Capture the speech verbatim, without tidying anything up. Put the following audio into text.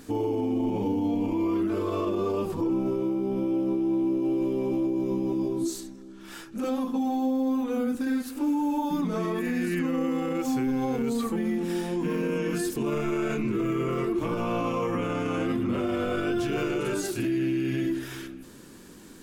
Lord of hosts, the whole earth is full of His glory, His splendor, power, and majesty.